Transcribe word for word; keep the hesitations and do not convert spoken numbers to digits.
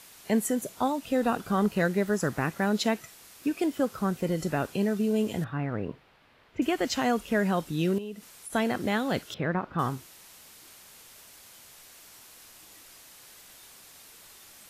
And since all Care dot com caregivers are background checked, you can feel confident about interviewing and hiring. To get the child care help you need, sign up now at Care dot com.